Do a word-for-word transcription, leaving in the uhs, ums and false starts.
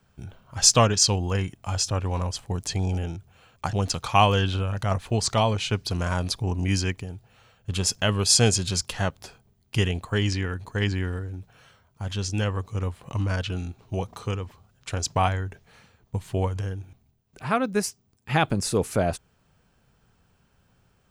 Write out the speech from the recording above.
I started so late. I started when I was fourteen, and I went to college. I got a full scholarship to Manhattan School of Music, and it just, ever since, it just kept getting crazier and crazier, and I just never could have imagined what could have transpired before then. How did this happen so fast?